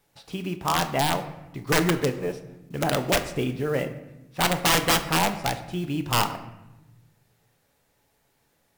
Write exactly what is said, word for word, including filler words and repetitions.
T V Pod now to grow your business no matter what stage you're in. Shopify.com slash TV Pod.